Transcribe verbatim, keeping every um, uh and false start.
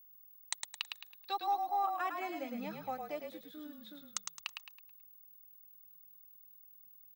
To kɔkɔ aɖe le nye xɔ te tututu.